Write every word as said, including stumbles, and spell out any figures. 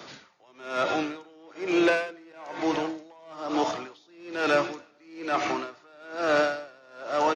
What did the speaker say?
وما أمروا إلا ليعبدوا الله مخلصين له الدين حنفاء